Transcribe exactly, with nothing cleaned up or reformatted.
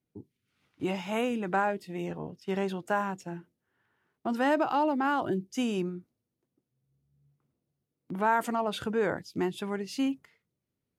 je hele buitenwereld, je resultaten. Want we hebben allemaal een team waar van alles gebeurt. Mensen worden ziek,